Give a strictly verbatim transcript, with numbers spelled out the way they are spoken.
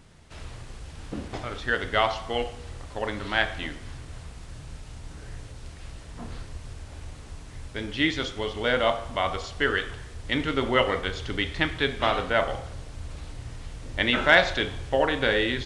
Let us hear the gospel according to Matthew. Then Jesus was led up by the Spirit into the wilderness to be tempted by the devil. And he fasted forty days